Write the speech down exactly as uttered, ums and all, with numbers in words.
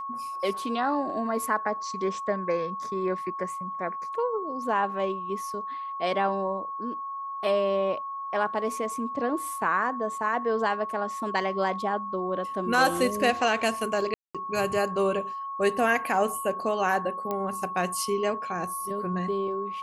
Eu tinha um- umas sapatilhas também que eu fico assim, pra por que que eu usava isso? Era um, um- é, ela parecia assim trançada, sabe? Eu usava aquela sandália gladiadora Nossa, isso que eu ia também. falar que a sandália gladiadora, ou então a calça colada com a sapatilha é o Meu clássico, né? Deus.